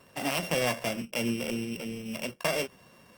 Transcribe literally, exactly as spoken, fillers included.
أنا عفوا واقع ال- ال- ال- القائل